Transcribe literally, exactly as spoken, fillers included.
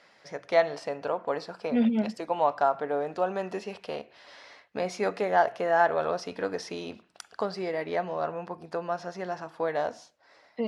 universidad queda en el centro, por eso es que Ujú. estoy como acá, pero eventualmente si es que me decido queda- quedar o algo así, creo que sí consideraría moverme un poquito más hacia las afueras. Sí.